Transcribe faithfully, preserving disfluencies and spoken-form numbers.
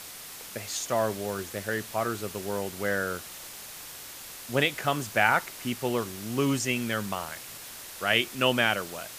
the Star Wars, the Harry Potters of the world, where when it comes back, people are losing their mind, right? No matter what.